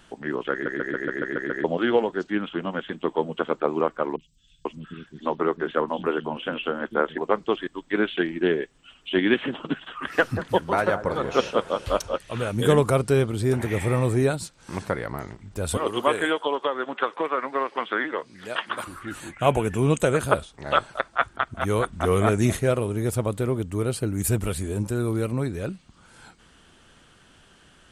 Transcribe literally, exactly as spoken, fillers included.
conmigo. O sea, que, que, que, que, como digo lo que pienso y no me siento con muchas ataduras, Carlos, pues no creo que sea un hombre de consenso en esta. Por lo tanto, si tú quieres, seguiré seguiré siendo tertuliano. Vaya por Dios. Hombre, a mí colocarte de presidente que fueran los días no estaría mal. Te bueno, tú me has querido colocar de muchas cosas, nunca lo has conseguido. Ya. No, porque tú no te dejas. Yo, yo le dije a Rodríguez Zapatero que tú eras el vicepresidente de gobierno ideal.